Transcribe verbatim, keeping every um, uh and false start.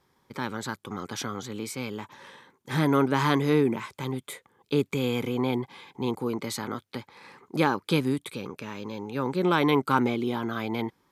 Aivan sattumalta Champs-Élysées'llä. Hän on vähän höynähtänyt, eteerinen, niin kuin te sanotte, ja kevytkenkäinen, jonkinlainen kamelianainen.